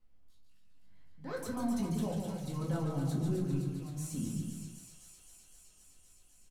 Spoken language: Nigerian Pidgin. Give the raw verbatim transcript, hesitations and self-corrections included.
That mountain top, the other ones wey we see.